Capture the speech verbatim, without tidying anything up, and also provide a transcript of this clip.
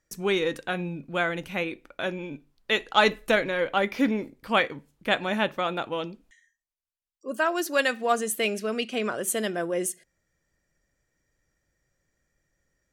it's weird and wearing a cape, and it I don't know, I couldn't quite get my head around that one. Well, that was one of Waz's things when we came out of the cinema, was